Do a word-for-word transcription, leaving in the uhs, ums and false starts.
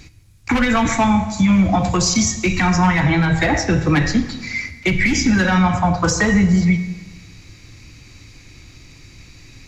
Pour les enfants qui ont entre six et quinze ans, il n'y a rien à faire, c'est automatique. Et puis, si vous avez un enfant entre seize et dix-huit